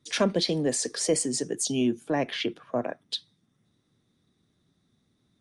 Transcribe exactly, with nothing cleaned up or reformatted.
trumpeting the successes of its new flagship product.